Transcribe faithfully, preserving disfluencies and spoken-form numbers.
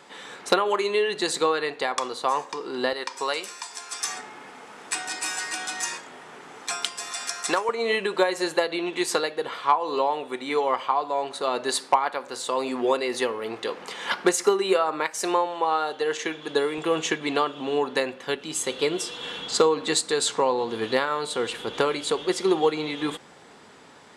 So now what you need to just go ahead and tap on the song, let it play. Now what you need to do, guys, is that you need to select that how long video or how long uh, this part of the song you want is your ringtone. Basically uh, maximum uh, there should be, the ringtone should be not more than thirty seconds. So just uh, scroll all the way down, search for thirty. So basically what you need to do